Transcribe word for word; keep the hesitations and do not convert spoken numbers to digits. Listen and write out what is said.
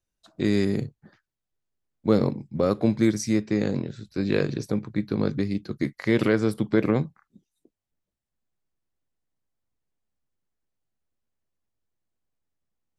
Eh, bueno, va a cumplir siete años, usted ya, ya está un poquito más viejito. ¿Qué, qué raza es tu perro?